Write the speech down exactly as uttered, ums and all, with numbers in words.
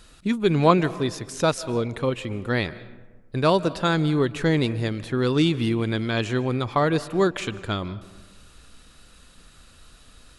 You've been wonderfully successful in coaching Grant, and all the time you were training him to relieve you in a measure when the hardest work should come.